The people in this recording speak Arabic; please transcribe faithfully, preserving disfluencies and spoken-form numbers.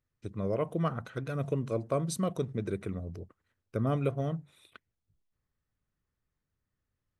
وجهة نظرك ومعك حق، أنا كنت غلطان بس ما كنت مدرك الموضوع. تمام لهون؟